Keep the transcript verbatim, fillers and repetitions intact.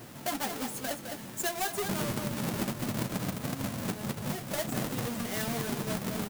So what's it called? That's an hour.